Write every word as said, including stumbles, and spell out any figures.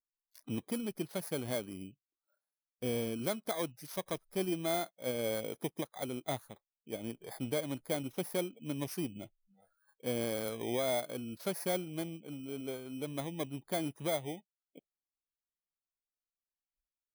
أن كلمة الفشل هذه آه لم تعد فقط كلمة آه تطلق على الآخر. يعني إحنا دائما كان الفشل من نصيبنا، آه والفشل من لما هم بإمكان يتباهوا